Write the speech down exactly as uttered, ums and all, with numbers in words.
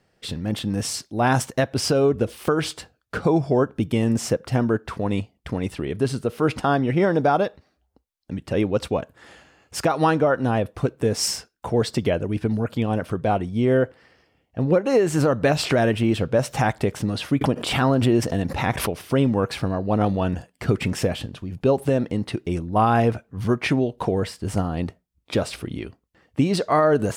I mentioned this last episode. The first cohort begins September twenty twenty-three. If this is the first time you're hearing about it, let me tell you what's what. Scott Weingart and I have put this course together. We've been working on it for about a year. And what it is, is our best strategies, our best tactics, the most frequent challenges, and impactful frameworks from our one-on-one coaching sessions. We've built them into a live virtual course designed just for you. These are the